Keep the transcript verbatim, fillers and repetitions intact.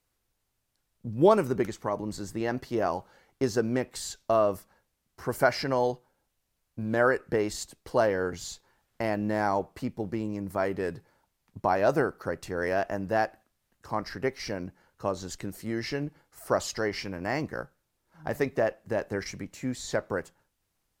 one of the biggest problems is the M P L is a mix of professional, merit-based players and now people being invited by other criteria, and that contradiction causes confusion, frustration, and anger. I think that, that there should be two separate